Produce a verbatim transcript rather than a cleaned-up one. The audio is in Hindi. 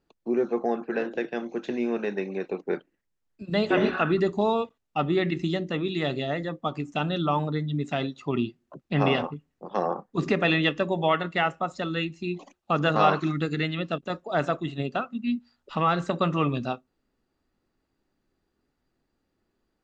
पूरे पे कॉन्फिडेंस है कि हम कुछ नहीं होने देंगे, तो फिर। नहीं, अभी अभी देखो, अभी ये डिसीजन तभी लिया गया है जब पाकिस्तान ने लॉन्ग रेंज मिसाइल छोड़ी इंडिया हाँ पे। हाँ उसके पहले नहीं, जब तक वो बॉर्डर के आसपास चल रही थी और दस बारह हाँ किलोमीटर की रेंज में, तब तक ऐसा कुछ नहीं था क्योंकि हमारे सब कंट्रोल में था।